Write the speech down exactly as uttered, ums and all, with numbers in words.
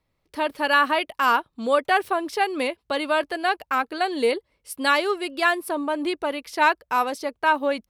थरथराहटि आ मोटर फंक्शनमे परिवर्तनक आकलन लेल स्नायु विज्ञान सम्बन्धी परीक्षाक आवश्यकता होयत।